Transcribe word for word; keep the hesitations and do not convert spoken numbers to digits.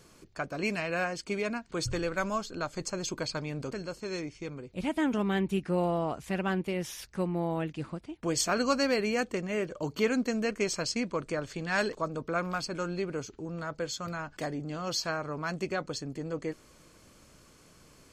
Catalina era esquiviana, pues celebramos la fecha de su casamiento, el doce de diciembre. ¿Era tan romántico Cervantes como el Quijote? Pues algo debería tener, o quiero entender que es así, porque al final, cuando plasmas en los libros una persona cariñosa, romántica, pues entiendo que